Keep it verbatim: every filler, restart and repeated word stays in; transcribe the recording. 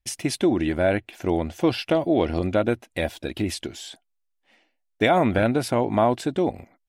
ett historieverk från första århundradet efter Kristus. Det användes av Mao Zedong